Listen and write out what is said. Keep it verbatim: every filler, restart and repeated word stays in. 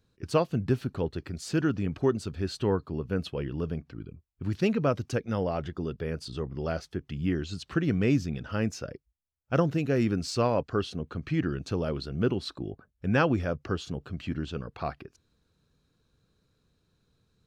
It's often difficult to consider the importance of historical events while you're living through them. If we think about the technological advances over the last fifty years, it's pretty amazing in hindsight. I don't think I even saw a personal computer until I was in middle school, and now we have personal computers in our pockets.